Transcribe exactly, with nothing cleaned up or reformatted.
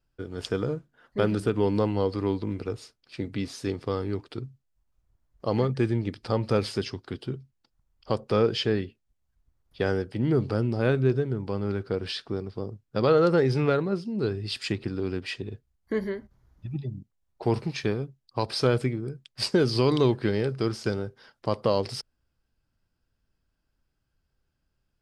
e, mesela. Hı Ben de hı. tabii ondan mağdur oldum biraz. Çünkü bir isteğim falan yoktu. Ama dediğim gibi tam tersi de çok kötü. Hatta şey, yani bilmiyorum, ben hayal bile edemiyorum bana öyle karıştıklarını falan. Ya ben zaten izin vermezdim de hiçbir şekilde öyle bir şeye. Hı hı. Ne bileyim. Korkunç ya. Hapis hayatı gibi. Zorla okuyorsun ya dört sene. Hatta altı